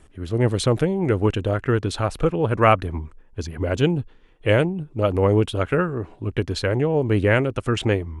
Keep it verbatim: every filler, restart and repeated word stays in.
He was looking for something of which a doctor at this hospital had robbed him, as he imagined, and, not knowing which doctor, looked at Nathaniel and began at the first name.